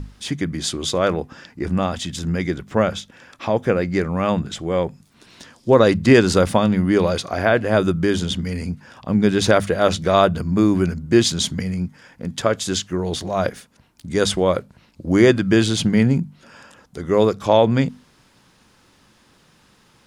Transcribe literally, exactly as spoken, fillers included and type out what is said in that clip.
She could be suicidal. If not, she'd just mega depressed. How could I get around this? Well, what I did is I finally realized I had to have the business meeting. I'm going to just have to ask God to move in a business meeting and touch this girl's life. Guess what? We had the business meeting. The girl that called me,